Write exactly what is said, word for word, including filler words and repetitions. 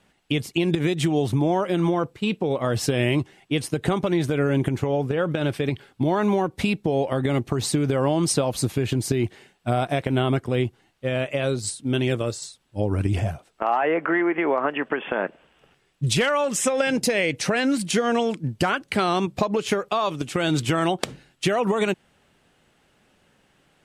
It's individuals. More and more people are saying it's the companies that are in control. They're benefiting. More and more people are going to pursue their own self-sufficiency uh, economically, uh, as many of us already have. I agree with you one hundred percent. Gerald Celente, Trends Journal dot com, publisher of the Trends Journal. Gerald, we're going to